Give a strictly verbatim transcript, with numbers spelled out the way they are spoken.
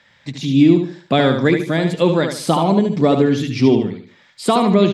To you by our great friends over at Solomon Brothers Jewelry. Solomon Brothers